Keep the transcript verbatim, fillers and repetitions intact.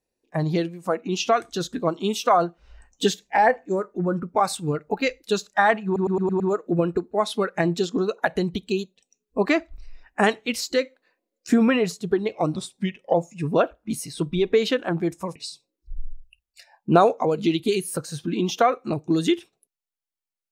and here we find install. Just click on install. Just add your Ubuntu password. Okay, just add your, your, your Ubuntu password and just go to the authenticate. Okay, and it's take few minutes depending on the speed of your P C. So be patient and wait for this. Now our J D K is successfully installed. Now close it.